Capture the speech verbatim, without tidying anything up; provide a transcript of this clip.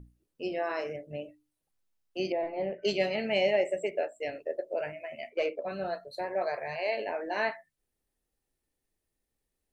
Y yo, ay, Dios mío. Y yo en el, y yo en el medio de esa situación, te, te podrás imaginar. Y ahí fue cuando entonces lo agarré a él, a hablar.